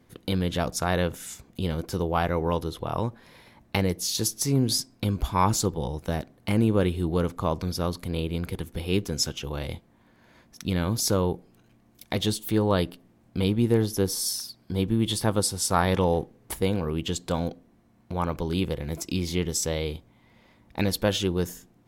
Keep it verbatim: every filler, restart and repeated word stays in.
image outside of, you know, to the wider world as well. And it just seems impossible that anybody who would have called themselves Canadian could have behaved in such a way, you know? So I just feel like maybe there's this, maybe we just have a societal thing where we just don't want to believe it. And it's easier to say, and especially with,